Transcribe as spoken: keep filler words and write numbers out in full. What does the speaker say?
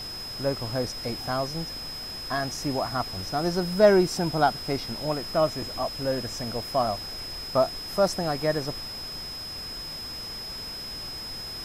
localhost eight thousand, and see what happens. Now, there's a very simple application. All it does is upload a single file. But first thing I get is a